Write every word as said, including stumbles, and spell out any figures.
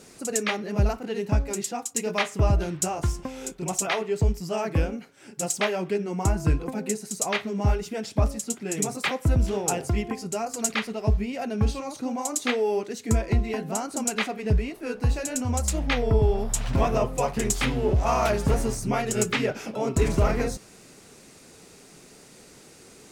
So bei dem Mann immer lachte den Tag gar nicht schafft, Digga, was war denn das? Du machst zwei Audios, um zu sagen, dass zwei Augen normal sind und vergisst, es ist auch normal, nicht wie ein Spaß, wie zu klingen. Du machst es trotzdem so, als wie pickst du das und dann klingst du darauf wie eine Mischung aus Kummer und Tod. Ich gehöre in die Advanced und deshalb wieder Beat für dich eine Nummer zu hoch. Motherfucking Two Eyes, das ist mein Revier und ich sage es